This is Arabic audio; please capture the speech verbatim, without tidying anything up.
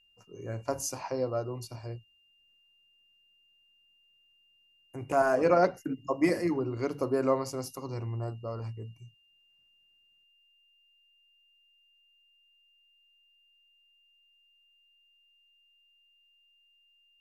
يعني فات صحية بقى دهون صحية. انت ايه رأيك في الطبيعي والغير طبيعي، اللي هو مثلا الناس تاخد هرمونات بقى والحاجات دي؟